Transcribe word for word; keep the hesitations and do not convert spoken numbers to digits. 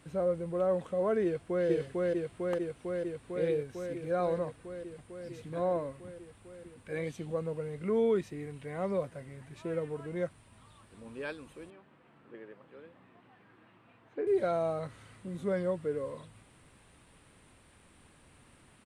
empezar la temporada con Jaguares y después, después, después, después, después, después, si queda o no. Y si no, tenés que seguir jugando con el club y seguir entrenando hasta que te llegue la oportunidad. ¿El mundial, un sueño de que te mayores? Sería un sueño, pero